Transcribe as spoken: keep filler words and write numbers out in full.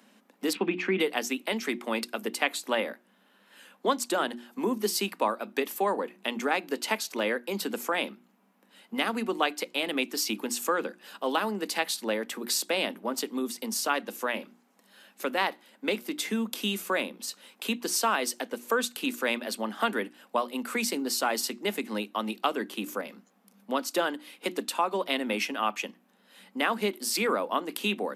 This will be treated as the entry point of the text layer. Once done, move the seek bar a bit forward and drag the text layer into the frame. Now we would like to animate the sequence further, allowing the text layer to expand once it moves inside the frame. For that, make the two key frames. Keep the size at the first keyframe as one hundred while increasing the size significantly on the other keyframe. Once done, hit the toggle animation option. Now hit zero on the keyboard